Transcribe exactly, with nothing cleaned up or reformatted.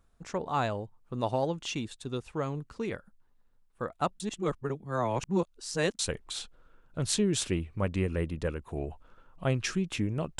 central aisle from the Hall of Chiefs to the throne clear. For up said six. And seriously, my dear Lady Delacour, I entreat you not